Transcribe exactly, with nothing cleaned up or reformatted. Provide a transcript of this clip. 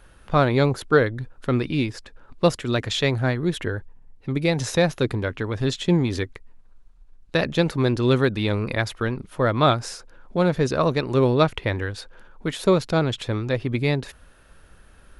Upon a young sprig, from the east, blustered like a Shanghai rooster, and began to sass the conductor with his chin music. That gentleman delivered the young aspirant for a muss, one of his elegant little left-handers, which so astonished him that he began to